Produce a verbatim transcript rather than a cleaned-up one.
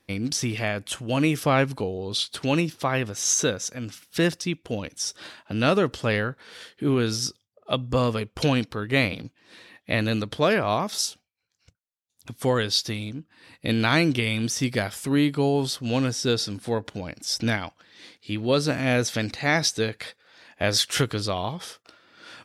games, he had twenty-five goals, twenty-five assists, and fifty points. Another player who is above a point per game. And in the playoffs for his team, in nine games, he got three goals, one assist, and four points. Now, he wasn't as fantastic as Cherchazov,